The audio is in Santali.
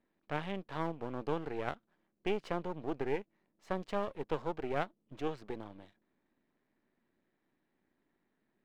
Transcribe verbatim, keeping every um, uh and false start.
ᱛᱟᱦᱮᱱ ᱴᱷᱟᱶ ᱵᱚᱱᱚᱫᱚᱞ ᱨᱮᱭᱟᱜ ᱯᱮ ᱪᱟᱸᱫᱳ ᱢᱩᱫᱽᱨᱮ ᱥᱟᱧᱪᱟᱣ ᱮᱛᱚᱦᱚᱵ ᱨᱮᱭᱟᱜ ᱡᱚᱥ ᱵᱮᱱᱟᱣ ᱢᱮ᱾